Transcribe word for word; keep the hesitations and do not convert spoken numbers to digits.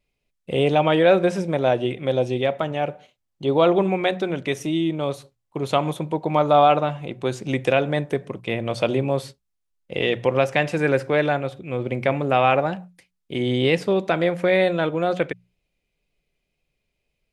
Eh, la mayoría de las veces me, la lle- me las llegué a apañar. Llegó algún momento en el que sí nos cruzamos un poco más la barda y pues literalmente porque nos salimos eh, por las canchas de la escuela, nos, nos brincamos la barda y eso también fue en algunas repeticiones